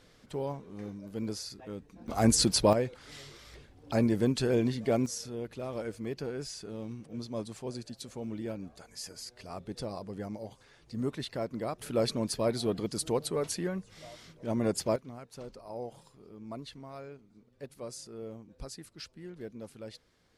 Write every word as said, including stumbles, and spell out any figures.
Tor, wenn das eins zu zwei ein eventuell nicht ganz äh, klarer Elfmeter ist, ähm, um es mal so vorsichtig zu formulieren, dann ist das klar bitter. Aber wir haben auch die Möglichkeiten gehabt, vielleicht noch ein zweites oder drittes Tor zu erzielen. Wir haben in der zweiten Halbzeit auch äh, manchmal etwas äh, passiv gespielt. Wir hätten da vielleicht